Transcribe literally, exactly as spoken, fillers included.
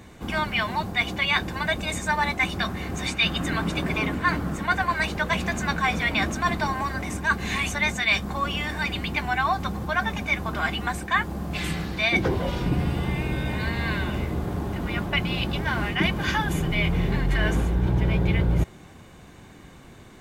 興味を持った人や友達に誘われた人、そしていつも来てくれるファン、さまざまな人が一つの会場に集まると思うのですが、はい、それぞれこういう風に見てもらおうと心がけていることはありますかですって。うんでもやっぱり今はライブハウスで歌わせていただいてるんです。